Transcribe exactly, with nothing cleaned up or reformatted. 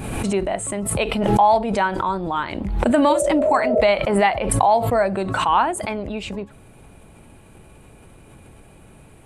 to do this since it can all be done online. But the most important bit is that it's all for a good cause and you should be